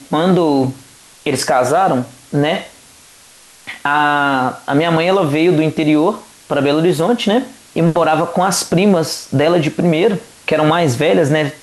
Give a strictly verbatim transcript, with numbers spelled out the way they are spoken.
quando eles casaram, né? A, a minha mãe, ela veio do interior para Belo Horizonte, né? E morava com as primas dela de primeiro, que eram mais velhas, né?